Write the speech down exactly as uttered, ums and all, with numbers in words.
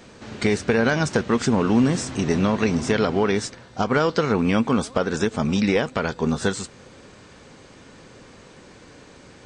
que esperarán hasta el próximo lunes y de no reiniciar labores, habrá otra reunión con los padres de familia para conocer sus